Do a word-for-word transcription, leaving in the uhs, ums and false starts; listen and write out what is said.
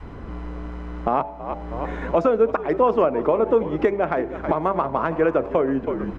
嚇！我相信對大多數人嚟講咧，都已經咧係慢慢慢慢嘅咧就退咗。